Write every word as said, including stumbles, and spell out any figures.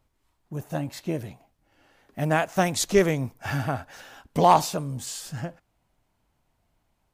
with thanksgiving. And that thanksgiving blossoms